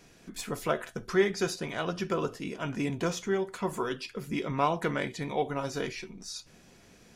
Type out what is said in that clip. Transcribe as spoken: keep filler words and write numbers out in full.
Groups reflect the pre-existing eligibility and the industrial coverage of the amalgamating organizations.